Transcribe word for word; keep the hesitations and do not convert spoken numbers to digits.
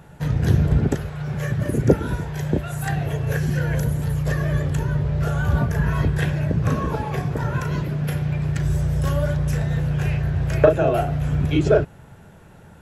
バッターはいちばん